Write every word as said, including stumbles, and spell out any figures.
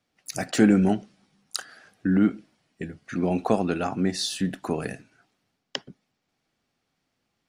Actuellement, le est le plus grand corps de l'armée sud-coréenne.